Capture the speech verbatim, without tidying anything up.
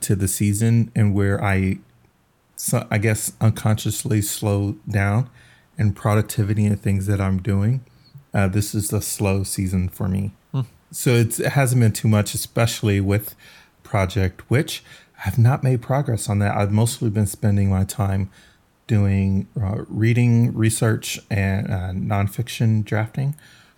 to the season and where I, so I guess, unconsciously slow down in productivity and things that I'm doing. Uh, this is a slow season for me. Hmm. So it's, it hasn't been too much, especially with Project Witch. I've not made progress on that. I've mostly been spending my time doing uh, reading, research, and uh, nonfiction drafting